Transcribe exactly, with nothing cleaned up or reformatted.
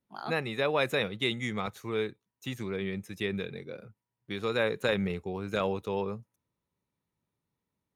那你在外站有艳遇吗？除了机组人员之间的那个，比如说在在美国或是在欧洲？